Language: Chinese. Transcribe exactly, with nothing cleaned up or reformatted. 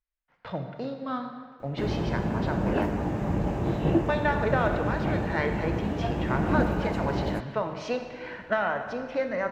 统一吗？我们休息一下，马上回来。欢迎大家回到九八新闻台财经起床号节目现场，我是陈凤馨。那今天呢要